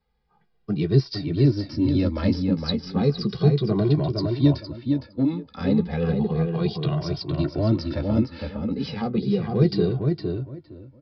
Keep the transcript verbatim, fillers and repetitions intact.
Und ihr wisst, wir sitzen hier meistens zu zweit, zu dritt oder manchmal auch zu viert, um eine Perle euch Donnerstags um die Ohren zu pfeffern. Und ich habe hier heute